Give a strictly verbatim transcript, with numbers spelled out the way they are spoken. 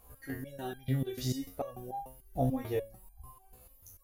culmine à un million de visites par mois en moyenne.